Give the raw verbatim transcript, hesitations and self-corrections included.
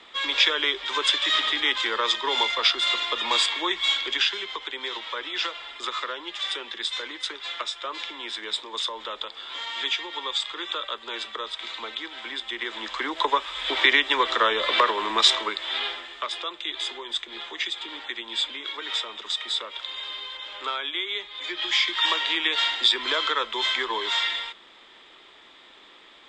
Отмечали двадцатипятилетие разгрома фашистов под Москвой, решили, по примеру Парижа, захоронить в центре столицы останки неизвестного солдата, для чего была вскрыта одна из братских могил близ деревни Крюково у переднего края обороны Москвы. Останки с воинскими почестями перенесли в Александровский сад. На аллее, ведущей к могиле, земля городов-героев.